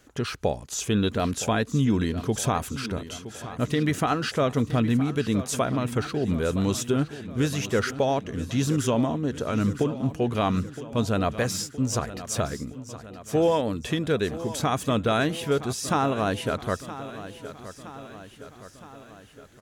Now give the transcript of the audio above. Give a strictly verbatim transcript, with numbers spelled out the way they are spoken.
des Sports findet am zweiten Juli in Cuxhaven statt. Nachdem die Veranstaltung pandemiebedingt zweimal verschoben werden musste, will sich der Sport in diesem Sommer mit einem bunten Programm von seiner besten Seite zeigen. Vor und hinter dem Cuxhavener Deich wird es zahlreiche Attraktionen